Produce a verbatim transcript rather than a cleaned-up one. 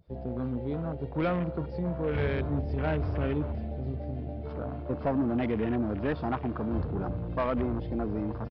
אתה גם מבין, וכולנו מתקבצים פה ליצירה ישראלית כזאת. הצבנו לנגד עינינו את זה שאנחנו מקבלים את כולם. ספרדים, אשכנזים,